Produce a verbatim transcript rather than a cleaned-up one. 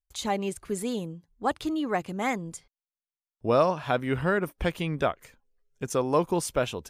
Chinese cuisine. What can you recommend? Well, have you heard of Peking duck? It's a local specialty.